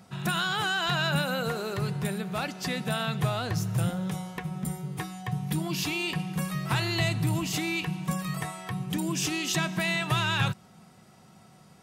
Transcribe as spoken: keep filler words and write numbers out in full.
دلبر چه دنگاستم دوشی حل دوشی دوشی شپه